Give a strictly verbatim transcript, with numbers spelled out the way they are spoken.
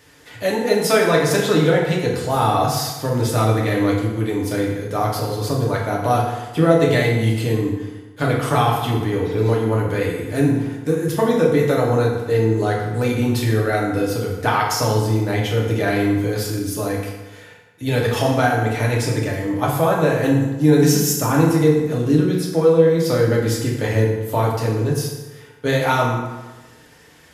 And and so, like, essentially you don't pick a class from the start of the game like you would in, say, Dark Souls or something like that, but throughout the game you can kind of craft your build and what you want to be. And the, it's probably the bit that I want to then, like, lead into around the sort of Dark Souls-y nature of the game versus, like, you know, the combat and mechanics of the game. I find that, and, you know, this is starting to get a little bit spoilery, so maybe skip ahead five, ten minutes. But, um...